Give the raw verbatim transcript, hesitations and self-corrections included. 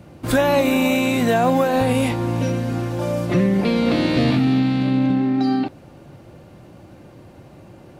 fade away.